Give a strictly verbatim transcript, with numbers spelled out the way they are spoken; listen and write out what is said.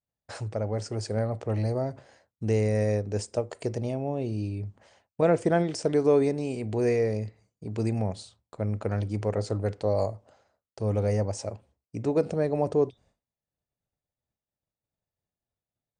para poder solucionar unos problemas de, de stock que teníamos y bueno, al final salió todo bien y, y pude y pudimos con, con el equipo resolver todo, todo lo que haya pasado. Y tú cuéntame cómo estuvo.